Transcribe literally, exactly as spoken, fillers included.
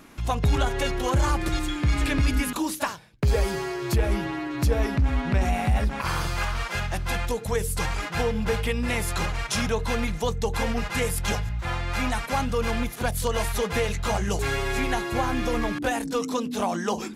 Fanculo a te il tuo rap che mi disgusta. J, J, J, Mel. Ah, è tutto questo, bombe che innesco. Giro con il volto come un teschio, fino a quando non mi spezzo l'osso del collo, fino a quando non perdo il controllo.